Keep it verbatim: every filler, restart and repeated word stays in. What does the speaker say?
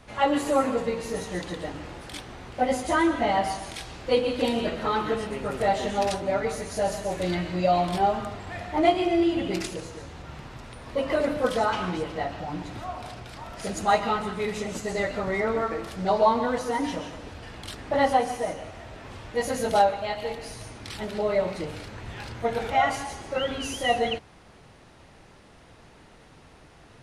I was sort of a big sister to them. But as time passed, they became the confident, professional, very successful band we all know, and they didn't need a big sister. They could have forgotten me at that point, since my contributions to their career were no longer essential. But as I said, this is about ethics and loyalty. For the past thirty-seven